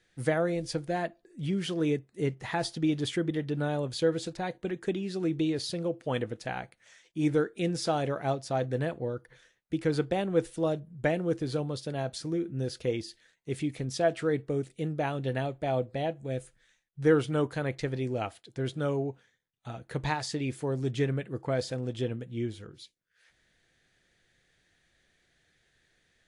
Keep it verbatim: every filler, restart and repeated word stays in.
variants of that. Usually it, it has to be a distributed denial of service attack, but it could easily be a single point of attack, either inside or outside the network, because a bandwidth flood, bandwidth is almost an absolute in this case. If you can saturate both inbound and outbound bandwidth, there's no connectivity left. There's no uh, capacity for legitimate requests and legitimate users.